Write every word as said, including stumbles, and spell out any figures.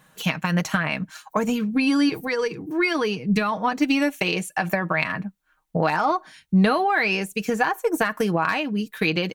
can't find the time, or they really, really, really don't want to be the face of their brand. Well, no worries, because that's exactly why we created